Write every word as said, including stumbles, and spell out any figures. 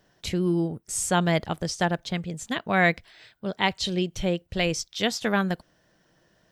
two summit of the Startup Champions Network will actually take place just around the